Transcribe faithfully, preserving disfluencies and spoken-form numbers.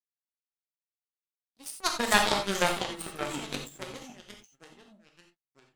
L'histoire de la Cour de la République.